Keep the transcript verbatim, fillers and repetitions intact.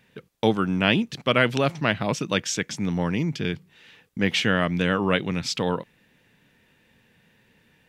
overnight, but I've left my house at like six in the morning to make sure I'm there right when a store